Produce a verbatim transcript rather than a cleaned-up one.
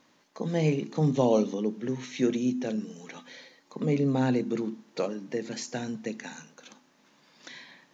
come con volvolo blu fiorita al muro, come il male brutto al devastante cancro.